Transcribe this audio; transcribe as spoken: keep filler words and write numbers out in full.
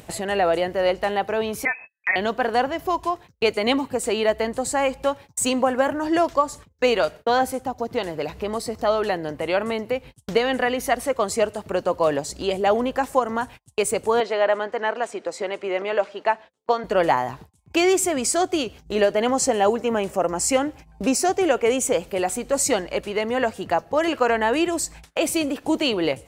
a la variante Delta en la provincia, para no perder de foco que tenemos que seguir atentos a esto sin volvernos locos, pero todas estas cuestiones de las que hemos estado hablando anteriormente deben realizarse con ciertos protocolos y es la única forma que se puede llegar a mantener la situación epidemiológica controlada. ¿Qué dice Bisotti? Y lo tenemos en la última información. Bisotti lo que dice es que la situación epidemiológica por el coronavirus es indiscutible.